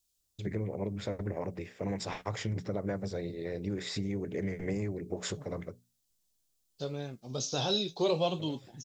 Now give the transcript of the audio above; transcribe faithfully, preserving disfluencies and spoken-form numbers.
بيجيلهم امراض بسبب الحوارات دي. فانا ما انصحكش ان انت تلعب لعبه زي اليو اف سي والام ام اي والبوكس والكلام ده. تمام، بس هل الكرة برضو